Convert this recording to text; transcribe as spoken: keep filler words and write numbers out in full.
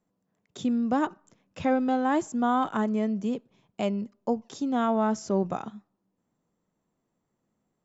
Kimbap Caramelized Maui Onion Dip and Okinawa Soba